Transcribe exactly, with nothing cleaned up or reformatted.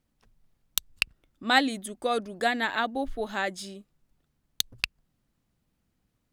Mali dukɔ ɖu Ghana abo ƒo xa dzi.